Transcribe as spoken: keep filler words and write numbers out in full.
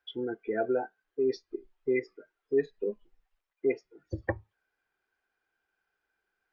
es una que habla este, esta, estos, estas.